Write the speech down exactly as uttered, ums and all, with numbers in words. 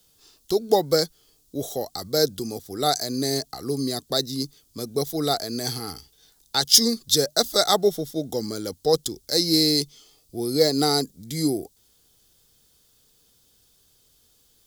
Togbɔ be woxɔ abe domeƒola ene alo miakpadzi megbeƒola ene hã. Atsu dze eƒe aboƒoƒo gɔme le Porto eye wòɣe na Dio.